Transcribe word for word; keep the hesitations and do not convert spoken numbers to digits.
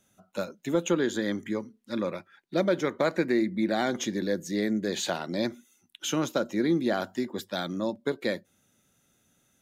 Ti faccio l'esempio. Allora, la maggior parte dei bilanci delle aziende sane sono stati rinviati quest'anno perché